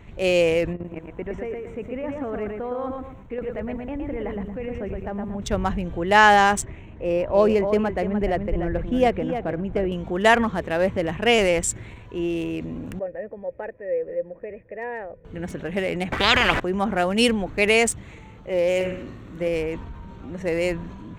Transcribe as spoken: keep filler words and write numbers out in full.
Eh, pero se, se crea sobre todo, creo que también entre las mujeres hoy estamos mucho más vinculadas, eh, hoy el tema también de la tecnología que nos permite vincularnos a través de las redes, y bueno, también como parte de, de Mujeres C R A, no sé, en Explora nos pudimos reunir mujeres eh, de, no sé, de